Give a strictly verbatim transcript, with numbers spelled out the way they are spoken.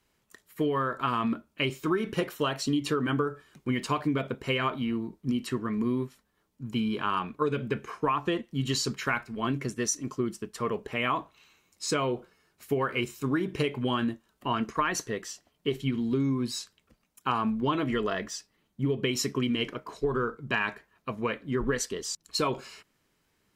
For um, a three pick flex, you need to remember when you're talking about the payout, you need to remove the um, or the, the profit. You just subtract one because this includes the total payout. So for a three pick one on Prize Picks, if you lose um, one of your legs, you will basically make a quarter back of what your risk is. So